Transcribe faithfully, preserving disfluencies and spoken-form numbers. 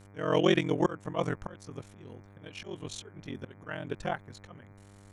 They are awaiting a word from other parts of the field, and it shows with certainty that a grand attack is coming.